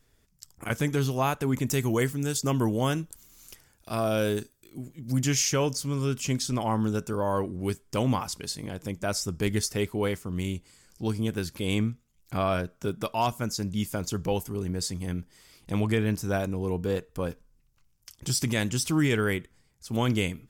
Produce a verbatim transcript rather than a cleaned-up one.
I think there's a lot that we can take away from this. Number one, uh, we just showed some of the chinks in the armor that there are with Domas missing. I think that's the biggest takeaway for me looking at this game. Uh, the, the offense and defense are both really missing him, and we'll get into that in a little bit. But just again, just to reiterate, it's one game.